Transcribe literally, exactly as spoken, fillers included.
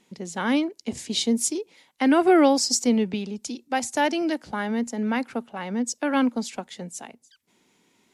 design, efficiency, and overall sustainability by studying the climate and microclimates around construction sites.